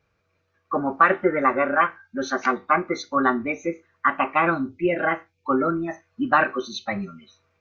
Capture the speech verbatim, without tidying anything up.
Como parte de la guerra, los asaltantes holandeses atacaron tierras, colonias y barcos españoles.